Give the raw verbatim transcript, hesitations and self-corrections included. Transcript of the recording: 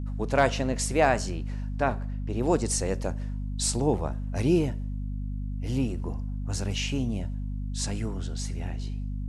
утраченных связей. Так переводится это слово «ре-лиго» – возвращение союза, связей.